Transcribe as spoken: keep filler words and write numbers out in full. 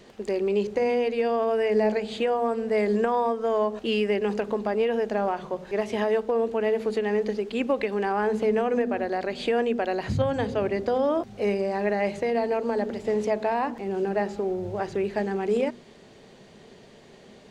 del Ministerio, de la región, del nodo y de nuestros compañeros de trabajo. Gracias a Dios podemos poner en funcionamiento este equipo, que es un avance enorme para la región y para la zona sobre todo. Eh, agradecer a Norma la presencia acá en honor a su, a su hija Ana María.